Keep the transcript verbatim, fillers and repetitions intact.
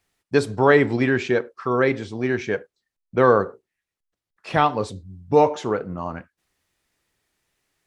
this brave leadership, courageous leadership, there are countless books written on it.